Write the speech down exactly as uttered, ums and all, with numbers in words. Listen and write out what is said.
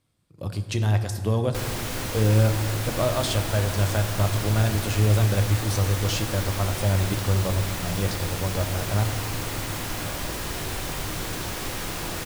akik csinálják ezt a dolgot. Csak az sem feltétlenül fenntartható, mert nem biztos, hogy az emberek is húsz százalékos sikert akarnak felelni bitcoinban, hogy megértek a gondolatmenetelen.